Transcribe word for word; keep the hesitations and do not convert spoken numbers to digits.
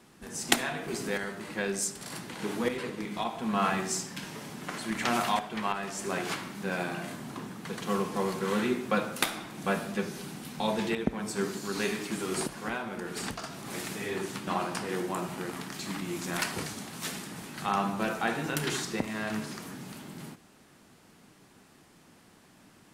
The schematic was there because the way that we optimize, so we're trying to optimize like the the total probability, but but the all the data points are related through those parameters. Like theta naught and theta one for a two D example. Um, but I didn't understand